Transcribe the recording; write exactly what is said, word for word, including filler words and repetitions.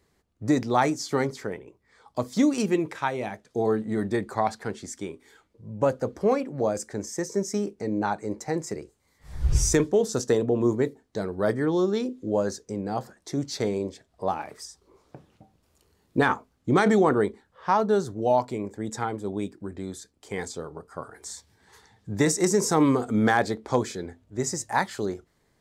did light strength training. A few even kayaked or you did cross-country skiing. But the point was consistency and not intensity. Simple, sustainable movement done regularly was enough to change lives. Now, you might be wondering, how does walking three times a week reduce cancer recurrence? This isn't some magic potion. This is actually